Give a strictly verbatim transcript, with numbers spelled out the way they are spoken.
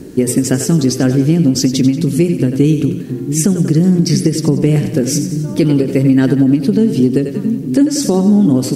e a sensação de estar vivendo um sentimento verdadeiro são grandes descobertas que, num determinado momento da vida, transformam o nosso